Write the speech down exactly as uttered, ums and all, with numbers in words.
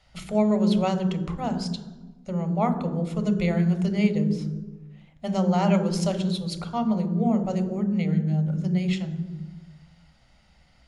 The former was rather depressed than remarkable for the bearing of the natives, and the latter was such as was commonly worn by the ordinary men of the nation.